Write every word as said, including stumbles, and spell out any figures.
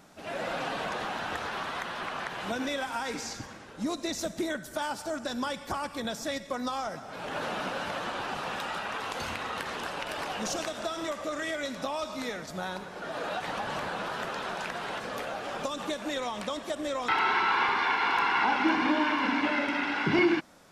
Vanilla Ice, you disappeared faster than my cock in a Saint Bernard. You should have done your career in dog years, man. Don't get me wrong, don't get me wrong.